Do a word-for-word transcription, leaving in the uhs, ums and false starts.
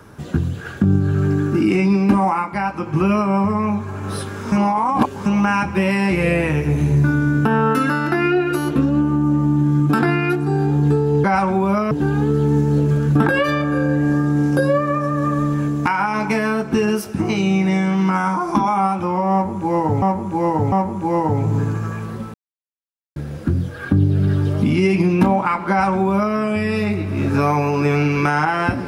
You know I got the blues on my bed. Got work. I got this pain in my heart. Oh, whoa, whoa, whoa. Yeah, you know I've got worries all in my